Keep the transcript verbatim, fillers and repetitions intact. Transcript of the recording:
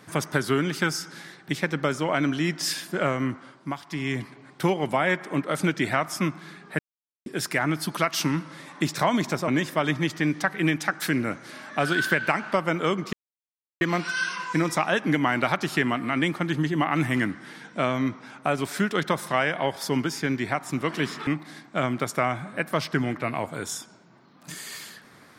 Was Persönliches. Ich hätte bei so einem Lied, ähm, macht die Tore weit und öffnet die Herzen, hätte ich es gerne zu klatschen. Ich traue mich das auch nicht, weil ich nicht den Takt in den Takt finde. Also ich wäre dankbar, wenn irgendjemand, in unserer alten Gemeinde hatte ich jemanden, an den konnte ich mich immer anhängen. Ähm, also fühlt euch doch frei, auch so ein bisschen die Herzen wirklich, ähm, dass da etwas Stimmung dann auch ist.